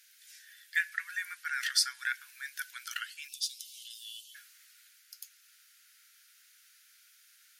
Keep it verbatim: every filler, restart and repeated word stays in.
El problema para Rosaura aumenta cuando Regina se enamora de ella.